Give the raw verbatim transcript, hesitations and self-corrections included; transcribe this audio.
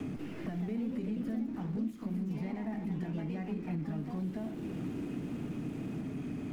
També l'utilitzen alguns com un gènere intermediari entre el conte